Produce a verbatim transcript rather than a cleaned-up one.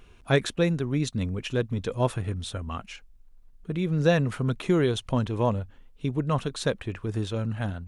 I explained the reasoning which led me to offer him so much, but even then, from a curious point of honour, he would not accept it with his own hand.